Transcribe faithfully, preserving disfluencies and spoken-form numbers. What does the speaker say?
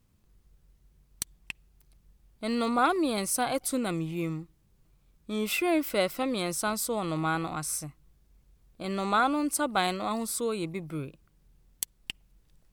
Nnomaa mmiɛnsa atu nam wiem. Nhwiren fɛɛfɛ mmiɛnsa nso wɔ nnomaa no ase. Nnomaa no ntaban no ahosuo yɛ bibire.